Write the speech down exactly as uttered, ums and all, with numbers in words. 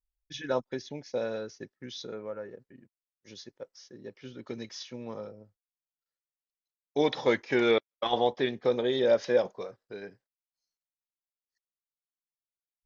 J'ai l'impression que ça, c'est plus, euh, voilà, il y a, je sais pas, c'est- il y a plus de connexions euh, autres que inventer une connerie à faire, quoi. C'est-